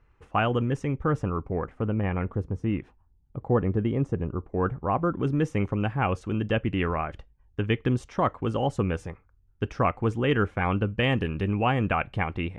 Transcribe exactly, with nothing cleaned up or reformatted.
filed a missing person report for the man on Christmas Eve. According to the incident report, Robert was missing from the house when the deputy arrived. The victim's truck was also missing. The truck was later found abandoned in Wyandotte County